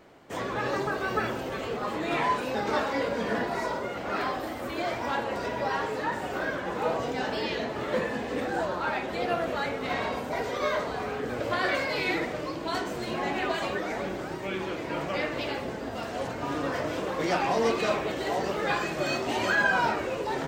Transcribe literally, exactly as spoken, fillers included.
Yeah, I'll look up.